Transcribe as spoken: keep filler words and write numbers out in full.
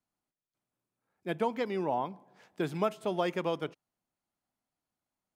Now, don't get me wrong. There's much to like about the